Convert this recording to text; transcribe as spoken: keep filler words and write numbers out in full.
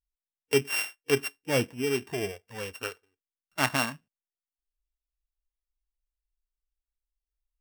it's it's like really cool the way it's written. Uh huh.